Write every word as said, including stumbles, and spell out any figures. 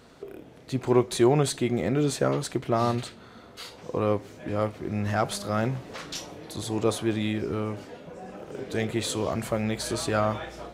Die Produktion ist gegen Ende des Jahres geplant oder ja, in den Herbst rein, so dass wir die, äh, denke ich, so Anfang nächstes Jahr